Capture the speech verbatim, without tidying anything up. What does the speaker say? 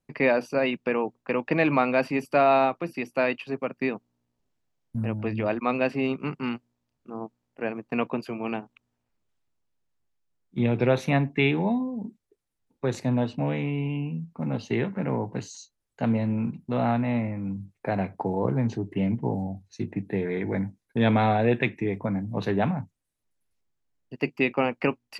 quedas ahí, pero creo que en el manga sí está, pues sí está hecho ese partido, pero pues yo Mm, al manga sí, mm, mm, no, realmente no consumo nada. y otro así antiguo, pues que no es muy conocido, pero pues también lo daban en Caracol en su tiempo, City T V, bueno, se llamaba Detective Conan, o se llama. Detective Conan, creo,